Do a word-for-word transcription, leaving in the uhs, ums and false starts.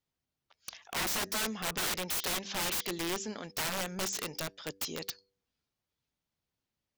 Außerdem habe er den Stein falsch gelesen und daher missinterpretiert.